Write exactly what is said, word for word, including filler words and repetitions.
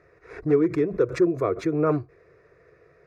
Nhiều ý kiến tập trung vào chương năm.